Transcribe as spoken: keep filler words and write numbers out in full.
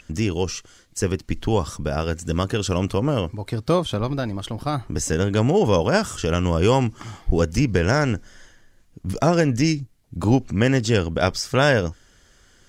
די, ראש צוות פיתוח בארץ דה מרקר. שלום תומר. בוקר טוב, שלום דני, מה שלומך? בסדר גמור, והאורח שלנו היום הוא עדי בלן, אר אנד די Group Manager באפס פלייר.